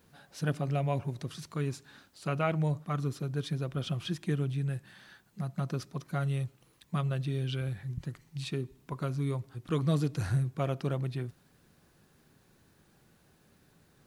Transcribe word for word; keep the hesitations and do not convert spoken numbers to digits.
Strefa dla Małchów, to wszystko jest za darmo. Bardzo serdecznie zapraszam wszystkie rodziny na, na to spotkanie. Mam nadzieję, że jak dzisiaj pokazują prognozy, temperatura będzie